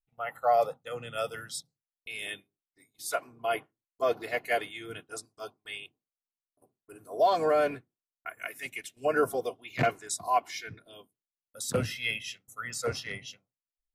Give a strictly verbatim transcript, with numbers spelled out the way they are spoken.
my craw that don't in others, and something might bug the heck out of you and it doesn't bug me. But in the long run, I, I think it's wonderful that we have this option of association, free association,